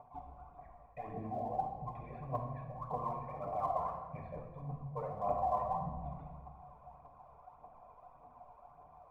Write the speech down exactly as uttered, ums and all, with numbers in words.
El dibujo utiliza los mismos colores que la tapa, excepto por el marco.